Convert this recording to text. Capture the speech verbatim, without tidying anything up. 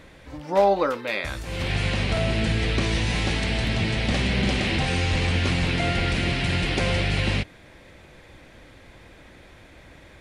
Roller Man.